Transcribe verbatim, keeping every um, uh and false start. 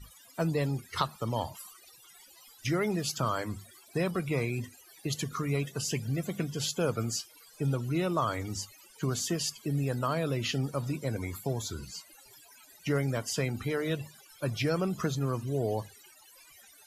and then cut them off. During this time, their brigade is to create a significant disturbance in the rear lines to assist in the annihilation of the enemy forces. During that same period, a German prisoner of war